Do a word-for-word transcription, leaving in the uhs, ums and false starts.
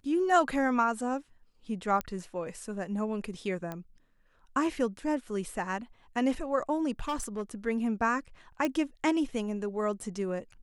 You know, Karamazov, he dropped his voice so that no one could hear them. I feel dreadfully sad, and if it were only possible to bring him back, I'd give anything in the world to do it.